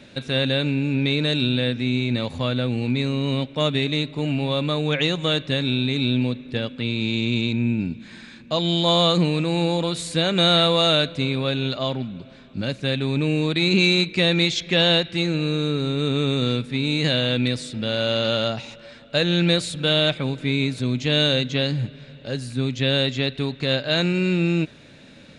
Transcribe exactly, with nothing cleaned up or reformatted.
مثلا من الذين خلوا من قبلكم وموعظة للمتقين الله نور السماوات والأرض مثل نوره كمشكاة فيها مصباح المصباح في زجاجة الزجاجة كأن